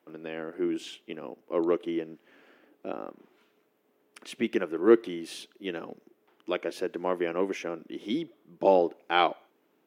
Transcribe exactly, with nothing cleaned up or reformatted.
in there who's, you know, a rookie. And um, speaking of the rookies, you know, like I said, DeMarvion Overshown, he balled out